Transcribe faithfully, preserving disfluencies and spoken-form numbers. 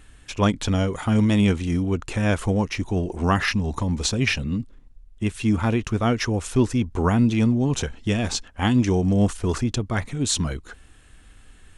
I'd like to know how many of you would care for what you call rational conversation if you had it without your filthy brandy and water, yes, and your more filthy tobacco smoke.